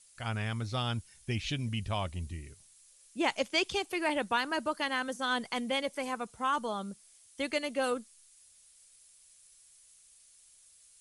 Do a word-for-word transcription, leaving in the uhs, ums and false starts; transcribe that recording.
on Amazon, they shouldn't be talking to you. Yeah, if they can't figure out how to buy my book on Amazon, and then if they have a problem, they're going to go